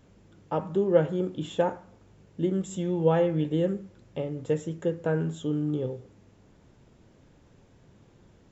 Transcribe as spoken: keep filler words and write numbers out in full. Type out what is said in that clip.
Abdul Rahim Ishak Lim Siew Wai William and Jessica Tan Soon Neo